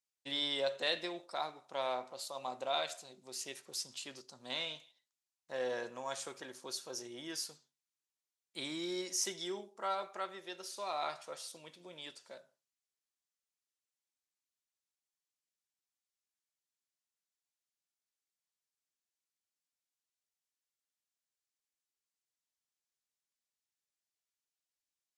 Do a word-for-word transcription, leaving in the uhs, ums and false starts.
ele até deu o cargo para sua madrasta, e você ficou sentido também, é, não achou que ele fosse fazer isso, e seguiu para viver da sua arte. Eu acho isso muito bonito, cara.